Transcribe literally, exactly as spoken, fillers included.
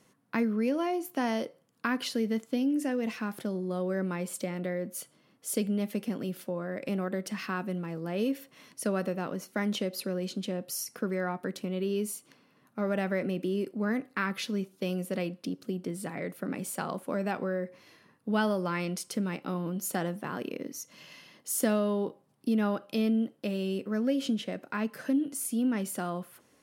I realized that actually the things I would have to lower my standards significantly for in order to have in my life, so whether that was friendships, relationships, career opportunities, or whatever it may be, weren't actually things that I deeply desired for myself or that were well aligned to my own set of values. So, you know, in a relationship, I couldn't see myself